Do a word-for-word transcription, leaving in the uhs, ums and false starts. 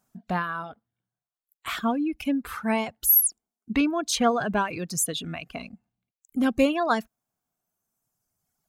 about how you can perhaps be more chill about your decision making. Now, being a life